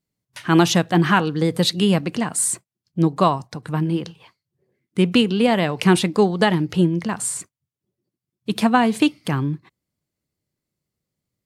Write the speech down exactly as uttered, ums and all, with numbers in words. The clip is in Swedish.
Han har köpt en halvliters G B-glass, nougat och vanilj. Det är billigare och kanske godare än pinnglass. I kavajfickan